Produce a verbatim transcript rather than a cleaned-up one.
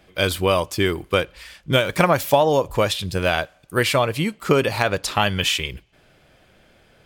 as well too. But no, kind of my follow-up question to that, Rashawn, if you could have a time machine